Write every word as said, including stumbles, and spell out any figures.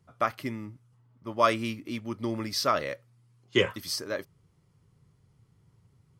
back in the way he, he would normally say it. Yeah. If you said that.